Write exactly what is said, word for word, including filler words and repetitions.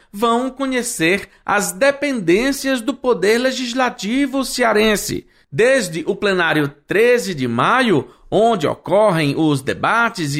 vão conhecer as dependências do Poder Legislativo cearense, desde o plenário treze de maio, onde ocorrem os debates